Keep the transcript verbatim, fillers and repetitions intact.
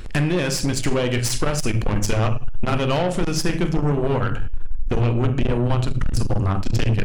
And this, Mister Wegg expressly points out, not at all for the sake of the reward, though it would be a want of principle not to take it.